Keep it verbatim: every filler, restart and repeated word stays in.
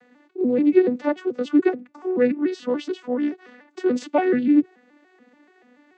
when you get in touch with us, we've got great resources for you to inspire you